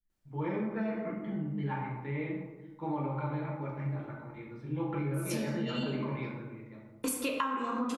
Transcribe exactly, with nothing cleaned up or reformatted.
Pueden ver la gente como loca abre la puerta y salta corriendo. Eso es lo primero que haría sería salir Sí, corriendo, definitivamente. es que habría mucho